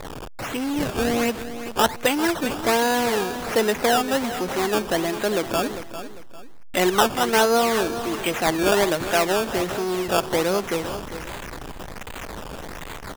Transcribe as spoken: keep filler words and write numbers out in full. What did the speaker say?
Sí, eh, apenas está, se le está dando difusión al talento local. El más sonado que salió de Los Cabos es un rapero que